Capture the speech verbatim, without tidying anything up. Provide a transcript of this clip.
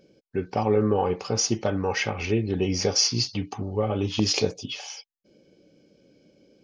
Le Parlement est principalement chargé de l'exercice du pouvoir législatif.